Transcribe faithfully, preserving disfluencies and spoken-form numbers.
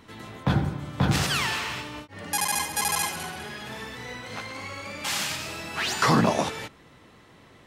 Colonel!